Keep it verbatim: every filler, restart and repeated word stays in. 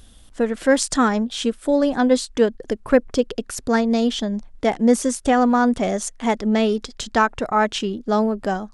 For the first time, she fully understood the cryptic explanation that Missus Talamantes had made to Doctor Archie long ago.